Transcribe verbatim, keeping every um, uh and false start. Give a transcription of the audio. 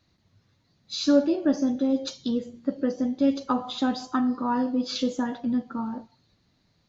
Shooting percentage is the percentage of shots on goal which result in a goal.